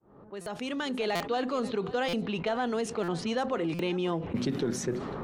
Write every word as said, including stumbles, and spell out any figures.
Pues afirman que la actual constructora implicada no es conocida por el gremio. Quito el set.